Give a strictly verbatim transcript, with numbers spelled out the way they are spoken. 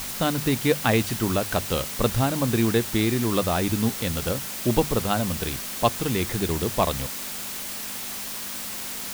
സംസ്ഥാനത്തേക്ക് അയച്ചിട്ടുള്ള കത്ത് പ്രധാനമന്ത്രിയുടെ പേരിലുള്ളതായിരുന്നു എന്നത് ഉപപ്രധാനമന്ത്രി പത്രലേഖകരോട് പറഞ്ഞു.